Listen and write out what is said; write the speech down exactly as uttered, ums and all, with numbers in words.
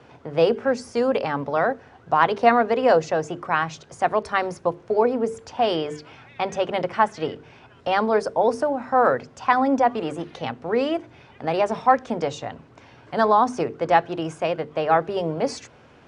They pursued Ambler. Body camera video shows he crashed several times before he was tased and taken into custody. Ambler's also heard telling deputies he can't breathe and that he has a heart condition. In a lawsuit, the deputies say that they are being mistreated.